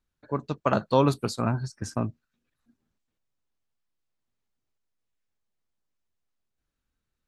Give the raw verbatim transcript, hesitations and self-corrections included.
corto para todos los personajes que son.